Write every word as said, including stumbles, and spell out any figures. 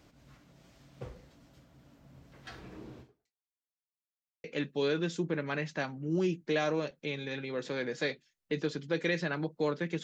El poder de Superman está muy claro en el universo de D C. Entonces tú te crees en ambos cortes que